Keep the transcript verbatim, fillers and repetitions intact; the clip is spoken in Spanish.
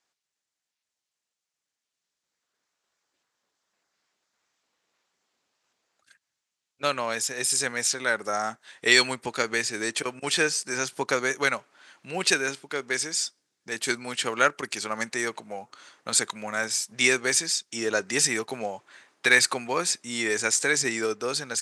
No, no, ese, ese semestre la verdad he ido muy pocas veces. De hecho, muchas de esas pocas veces, bueno, muchas de esas pocas veces, de hecho es mucho hablar porque solamente he ido como, no sé, como unas diez veces y de las diez he ido como tres con vos y de esas tres he ido dos en las